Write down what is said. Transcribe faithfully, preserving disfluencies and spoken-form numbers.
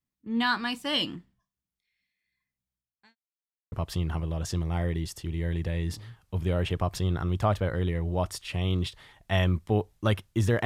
not my thing. Hip-hop scene have a lot of similarities to the early days of the Irish hip-hop scene, and we talked about earlier what's changed. Um, but like, is there